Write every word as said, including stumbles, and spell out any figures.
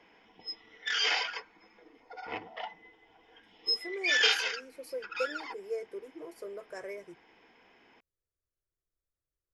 Y yo me recibí, yo soy técnico y guía de turismo, son dos carreras distintas.